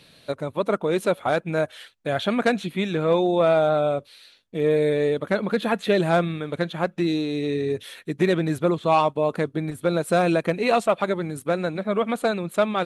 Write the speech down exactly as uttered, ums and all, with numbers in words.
كان فتره كويسه في حياتنا، عشان ما كانش فيه اللي هو إيه، ما كان- ما كانش حد شايل هم، ما كانش حد الدنيا بالنسبه له صعبه، كانت بالنسبه لنا سهله. كان ايه اصعب حاجه بالنسبه لنا؟ ان احنا نروح مثلا ونسمع